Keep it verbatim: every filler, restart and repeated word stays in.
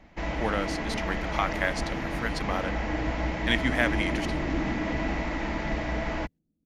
support us is to rate the podcast, tell your friends about it. And if you have any interest in